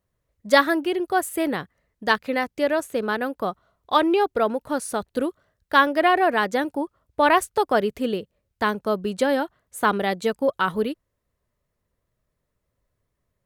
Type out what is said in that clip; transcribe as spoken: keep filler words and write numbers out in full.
ଜାହାଙ୍ଗୀର୍‌ଙ୍କ ସେନା ଦାକ୍ଷିଣାତ୍ୟର ସେମାନଙ୍କ ଅନ୍ୟ ପ୍ରମୁଖ ଶତ୍ରୁ କାଙ୍ଗ୍‌ରାର ରାଜାଙ୍କୁ ପରାସ୍ତ କରିଥିଲେ, ତାଙ୍କ ବିଜୟ ସାମ୍ରାଜ୍ୟକୁ ଆହୁରି